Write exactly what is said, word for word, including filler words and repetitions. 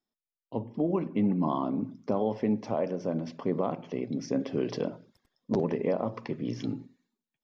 Obwohl Inman daraufhin Teile seines Privatlebens enthüllte, wurde er abgewiesen.